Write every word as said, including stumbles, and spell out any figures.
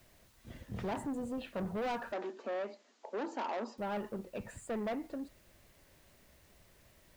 Lassen Sie sich von hoher Qualität, großer Auswahl und exzellentem